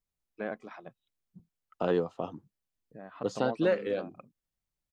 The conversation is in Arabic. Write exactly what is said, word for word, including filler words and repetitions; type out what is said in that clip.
تلاقي اكل حلال. ايوه فاهم. يعني حتى بس هتلاقي يعني